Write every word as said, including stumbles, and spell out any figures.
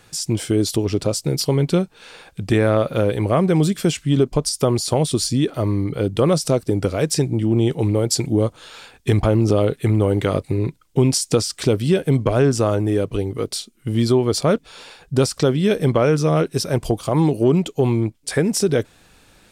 für historische Tasteninstrumente, der äh, im Rahmen der Musikfestspiele Potsdam Sanssouci am äh, Donnerstag, den dreizehnten Juni um neunzehn Uhr im Palmensaal im Neuen Garten uns das Klavier im Ballsaal näher bringen wird. Wieso, weshalb? Das Klavier im Ballsaal ist ein Programm rund um Tänze der